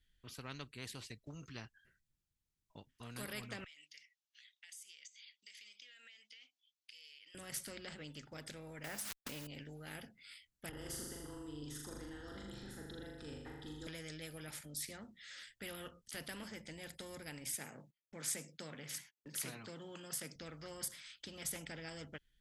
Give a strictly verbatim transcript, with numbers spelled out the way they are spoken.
observando que eso se cumpla o, o no. Correctamente, o no. Así es. Definitivamente que no estoy las veinticuatro horas en el lugar. Para eso tengo mis coordinadores, mi jefatura, que a quien yo le delego la función, pero tratamos de tener todo organizado por sectores. El claro. sector uno, sector dos, quién está encargado del